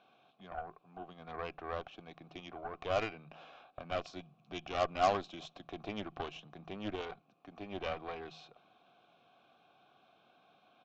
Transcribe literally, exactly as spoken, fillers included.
you know, moving in the right direction. They continue to work at it, and and that's the the job now, is just to continue to push and continue to continue to add layers.